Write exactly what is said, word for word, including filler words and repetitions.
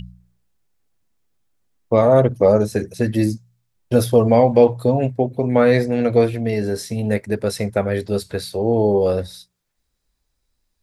Claro, claro. Você, você diz transformar o balcão um pouco mais num negócio de mesa, assim, né? Que dê pra sentar mais de duas pessoas.